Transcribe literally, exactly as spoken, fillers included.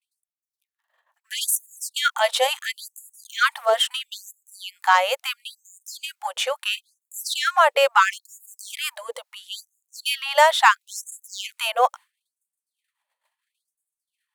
વીસ વર્ષીય અજય અને આઠ વર્ષની પ્રિયંકાએ તેમની માતાને પૂછ્યું કે શા માટે બાળકો વધારે દૂધ પીએ અને લીલા શાકભાજી તેનો